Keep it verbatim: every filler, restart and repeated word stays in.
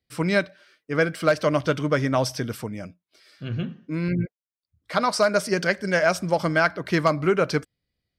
telefoniert. Ihr werdet vielleicht auch noch darüber hinaus telefonieren. Mhm. Kann auch sein, dass ihr direkt in der ersten Woche merkt, okay, war ein blöder Tipp